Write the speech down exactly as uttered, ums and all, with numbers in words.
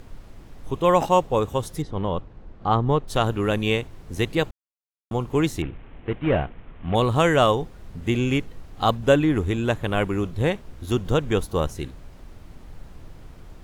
সোতৰশ পঁয়ষষ্ঠি চনত আহমদ শ্বাহ দুৰাণীয়ে যেতিয়া আক্ৰমণ কৰিছিল, তেতিয়া মলহাৰ ৰাও দিল্লীত আব্দালী ৰোহিল্লা সেনাৰ বিৰুদ্ধে যুদ্ধত ব্যস্ত আছিল।